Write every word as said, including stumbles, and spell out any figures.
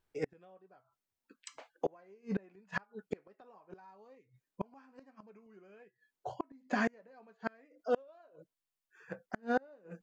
เอเทอร์นอลที่แบบเอาไว้ในลิ้นชักเก็บไว้ตลอดเวลาเว้ยว่างๆแล้วยังเอามาดูอยู่เลยโคตรดีใจอ่ะได้เอามาใช้เออเออ